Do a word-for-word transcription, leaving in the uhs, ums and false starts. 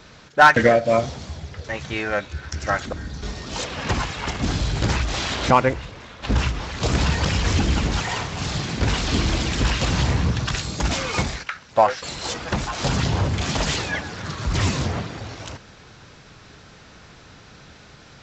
Back. I got that. Thank you. Uh, Taunting. Boss.